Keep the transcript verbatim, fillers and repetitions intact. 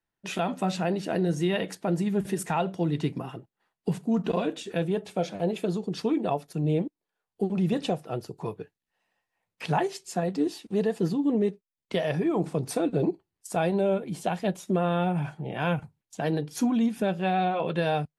Trump wahrscheinlich eine sehr expansive Fiskalpolitik machen. Auf gut Deutsch, er wird wahrscheinlich versuchen, Schulden aufzunehmen, um die Wirtschaft anzukurbeln. Gleichzeitig wird er versuchen, mit der Erhöhung von Zöllen seine, ich sage jetzt mal, ja, seine Zulieferer oder